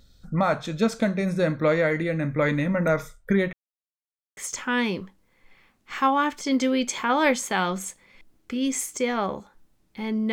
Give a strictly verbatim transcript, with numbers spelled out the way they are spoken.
match. It just contains the employee I D and employee name, and I've created. Next time, how often do we tell ourselves, be still and know